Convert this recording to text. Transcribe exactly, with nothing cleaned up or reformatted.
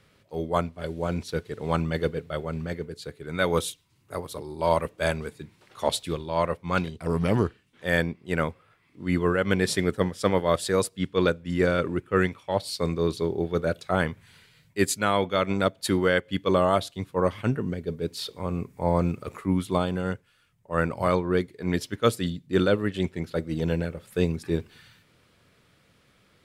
a one by one circuit, a one megabit by one megabit circuit, and that was that was a lot of bandwidth. It cost you a lot of money. I remember. And you know, we were reminiscing with some of our salespeople at the uh, recurring costs on those over that time. It's now gotten up to where people are asking for one hundred megabits on, on a cruise liner or an oil rig. And it's because they, they're leveraging things like the Internet of Things. They're,